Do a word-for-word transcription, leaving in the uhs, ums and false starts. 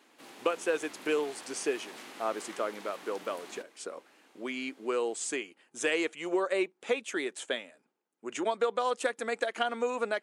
but says it's Bill's decision. Obviously talking about Bill Belichick. So we will see. Zay, if you were a Patriots fan, would you want Bill Belichick to make that kind of move and that